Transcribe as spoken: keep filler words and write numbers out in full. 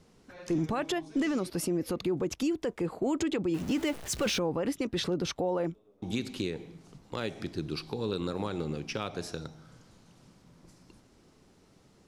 Тим паче, дев'яносто сім відсотків батьків таки хочуть, аби їх діти з першого вересня пішли до школи. Дітки мають піти до школи, нормально навчатися.